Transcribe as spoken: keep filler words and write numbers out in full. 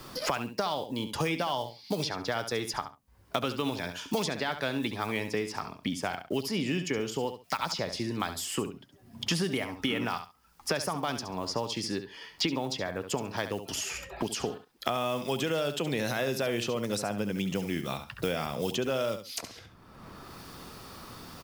反倒你推到梦想家这一场。啊，不是不是梦想家，梦想家跟领航员这一场比赛，我自己就是觉得说打起来其实蛮顺的，就是两边啦，在上半场的时候，其实进攻起来的状态都不不错。呃，我觉得重点还是在于说那个三分的命中率吧。对啊，我觉得